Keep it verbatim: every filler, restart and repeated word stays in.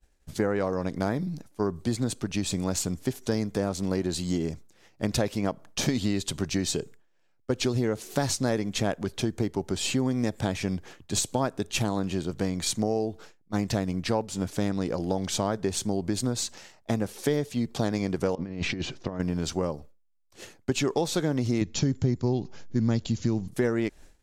very ironic name, for a business producing less than fifteen thousand litres a year and taking up two years to produce it. But you'll hear a fascinating chat with two people pursuing their passion despite the challenges of being small, maintaining jobs and a family alongside their small business, and a fair few planning and development issues thrown in as well. But you're also going to hear two people who make you feel very